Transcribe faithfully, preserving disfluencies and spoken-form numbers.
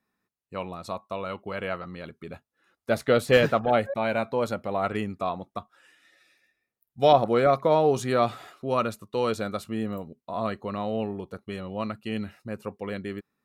jollain saattaa olla joku eriävä mielipide. Pitäisikö se, että vaihtaa erään toisen pelaajan rintaa, mutta vahvoja kausia vuodesta toiseen tässä viime aikoina ollut, että viime vuonnakin Metropolien divi